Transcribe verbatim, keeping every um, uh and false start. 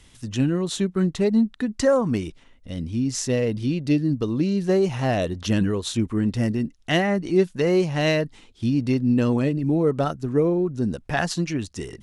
The general superintendent could tell me, and he said he didn't believe they had a general superintendent, and if they had, he didn't know any more about the road than the passengers did.